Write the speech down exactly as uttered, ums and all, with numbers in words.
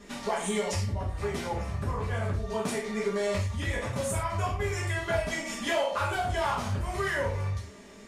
Right here on Street Market Radio. Put a radical one take nigga, man. Yeah, cause I'm no mean nigga, baby. Yo, I love y'all. For real.